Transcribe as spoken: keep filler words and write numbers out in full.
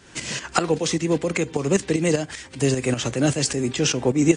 Algo positivo porque por vez primera, desde que nos atenaza este dichoso COVID